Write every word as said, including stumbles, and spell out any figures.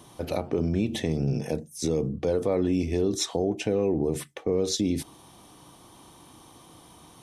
set up a meeting at the Beverly Hills Hotel with Percy.